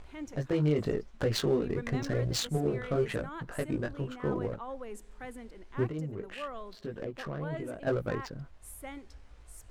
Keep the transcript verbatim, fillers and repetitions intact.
As they neared it, they saw that it contained a small enclosure of heavy metal scrollwork, within which stood a triangular elevator.